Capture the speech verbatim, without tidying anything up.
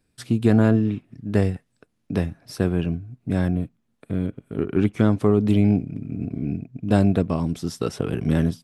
Ki genelde de severim. Yani e, Requiem for a Dream'den de bağımsız da severim. Yani